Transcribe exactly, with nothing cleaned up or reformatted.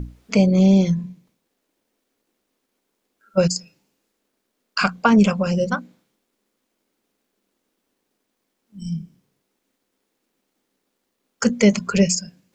그때는 그거였어요. 각반이라고 해야 되나? 네. 그때도 그랬어요.